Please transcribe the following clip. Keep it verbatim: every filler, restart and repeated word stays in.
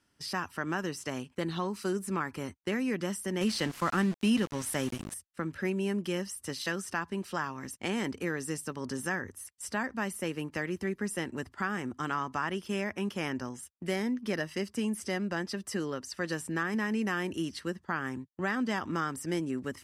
Shop for Mother's Day, then Whole Foods Market. They're your destination for unbeatable savings. From premium gifts to show-stopping flowers and irresistible desserts. Start by saving thirty-three percent with Prime on all body care and candles. Then get a fifteen-stem bunch of tulips for just nine ninety-nine each with Prime. Round out Mom's menu with